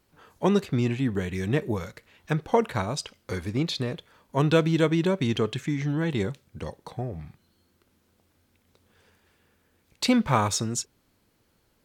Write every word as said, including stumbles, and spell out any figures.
on the Community Radio Network and podcast over the internet on w w w dot diffusion radio dot com. Tim Parsons